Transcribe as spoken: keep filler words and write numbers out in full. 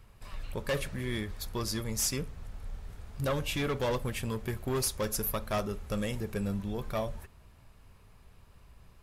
qualquer tipo de explosivo em si. Dá um tiro, a bola continua o percurso, pode ser facada também, dependendo do local.